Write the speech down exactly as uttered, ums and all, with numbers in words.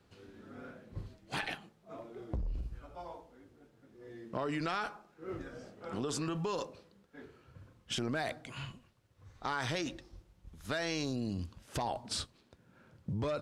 Wow. Are you not? Listen to the book. Shemack. I hate vain thoughts, but